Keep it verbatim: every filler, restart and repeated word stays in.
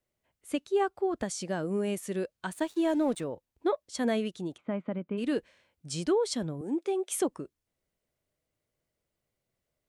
関谷光太氏が運営する旭屋農場の社内ウィキに記載されている自動車の運転規則。